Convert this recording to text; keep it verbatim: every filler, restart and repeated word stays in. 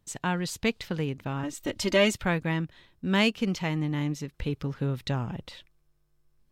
are respectfully advised that today's program may contain the names of people who have died.